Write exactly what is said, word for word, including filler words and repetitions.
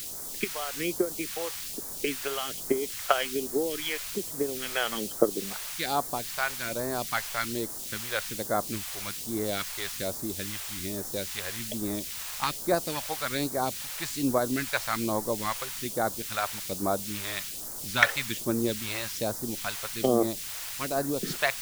इसके बाद नहीं, twenty fourth is the last date, I will go, और ये कुछ दिनों में मैं अनाउंस कर दूंगा कि आप पाकिस्तान जा रहे हैं। आप पाकिस्तान में एक तवील अर्से तक आपने हुकूमत की है, आपके सियासी हरीफ भी हैं, सियासी हरीफ भी हैं। आप क्या तवक्को कर रहे हैं कि आपको किस इन्वायरमेंट का सामना होगा वहाँ पर, इसलिए कि आपके खिलाफ मुकदमात भी हैं, ज़ाती दुश्मनियाँ भी हैं, सियासी मुखालफतें भी हैं। What are you expect